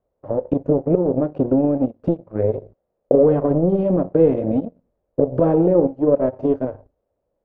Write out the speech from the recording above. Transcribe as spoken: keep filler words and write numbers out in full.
i tuk lobo ma kilwongo ni Tigray oweko nyinge maber ni obale oyot atika